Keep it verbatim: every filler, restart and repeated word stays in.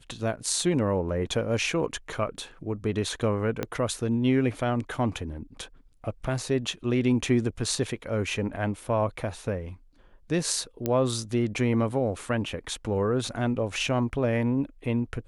that sooner or later a shortcut would be discovered across the newly found continent, a passage leading to the Pacific Ocean and far Cathay. This was the dream of all French explorers, and of Champlain in particular.